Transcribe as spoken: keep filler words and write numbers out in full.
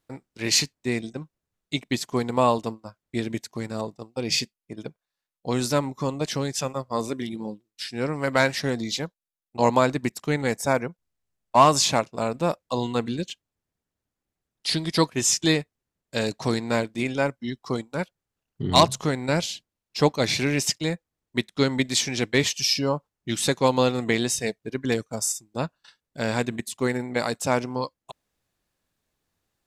Ben reşit değildim. İlk Bitcoin'imi aldığımda, bir Bitcoin aldığımda reşit değildim. O yüzden bu konuda çoğu insandan fazla bilgim olduğunu düşünüyorum ve ben şöyle diyeceğim. Normalde Bitcoin ve Ethereum bazı şartlarda alınabilir. Çünkü çok riskli e, coinler değiller, büyük coinler. Hı hı. Altcoin'ler çok aşırı riskli. Bitcoin bir düşünce beş düşüyor. Yüksek olmalarının belli sebepleri bile yok aslında. E, hadi Bitcoin'in ve Ethereum'u